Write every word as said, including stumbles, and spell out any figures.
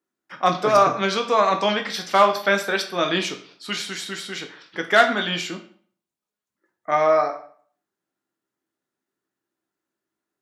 Антон, между другото, Антон вика, че това е от фен срещата на Линшо. Слушай, слушай, слушай, слушай. Като казахме Линшо, а...